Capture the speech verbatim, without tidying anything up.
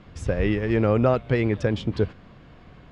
say, you know, not paying attention to